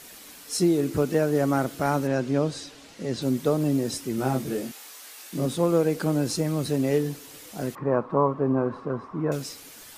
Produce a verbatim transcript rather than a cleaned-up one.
Sí, el poder de llamar Padre a Dios es un don inestimable. No solo reconocemos en Él al Creador de nuestros días,